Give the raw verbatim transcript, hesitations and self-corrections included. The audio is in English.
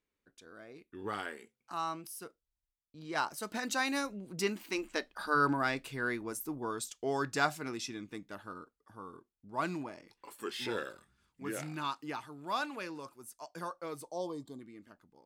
right? Right. Um. So, yeah. So Pangina didn't think that her Mariah Carey was the worst, or definitely she didn't think that her her runway for sure was yeah. not. Yeah, her runway look was her was always going to be impeccable.